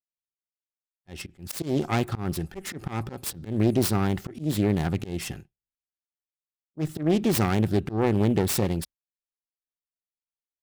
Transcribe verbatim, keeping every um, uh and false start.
As you can see, icons and picture pop-ups have been redesigned for easier navigation. With the redesign of the door and window settings